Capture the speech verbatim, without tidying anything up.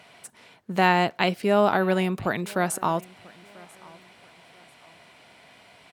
that I feel are really important for us all